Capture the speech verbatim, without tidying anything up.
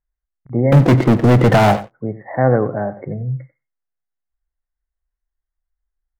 The entity greeted us with "Hello, Earthlings."